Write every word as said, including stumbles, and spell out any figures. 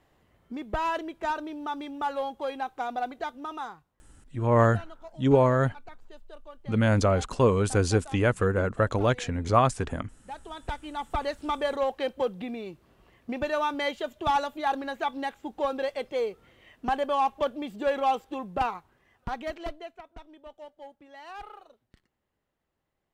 Mi bar mi kar mi mami malong ko na kamera mi tak mama. You are, you are. The man's eyes closed as if the effort at recollection exhausted him.